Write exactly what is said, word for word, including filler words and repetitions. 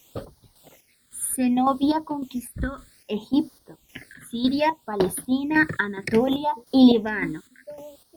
Zenobia conquistó Egipto, Siria, Palestina, Anatolia y Líbano.